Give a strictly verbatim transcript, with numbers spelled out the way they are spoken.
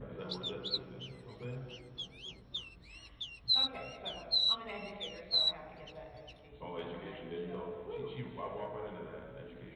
That's the best of this. Okay? Okay, so I'm an educator, so I have to get that education. Oh, education, there you go. She, she, I walk right into that, education.